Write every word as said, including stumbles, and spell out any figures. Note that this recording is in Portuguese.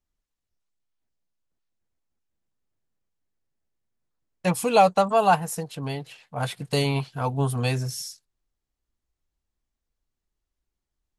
Eu fui lá, eu tava lá recentemente. Eu acho que tem alguns meses.